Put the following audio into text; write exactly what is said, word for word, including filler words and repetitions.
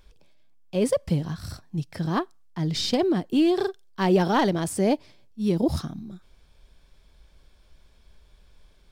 איזה פרח נקרא על שם העיר, העיירה למעשה, ירוחם?